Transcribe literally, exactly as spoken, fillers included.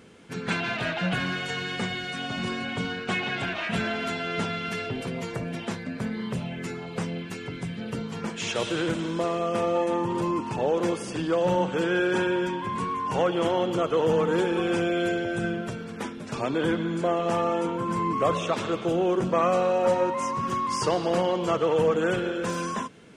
شب من تار و سیاه پایان نداره، تن من در شهر غربت سامان نداره.